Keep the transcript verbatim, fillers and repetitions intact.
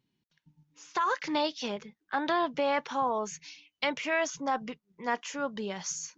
Stark naked, under bare poles, imperius natrubius.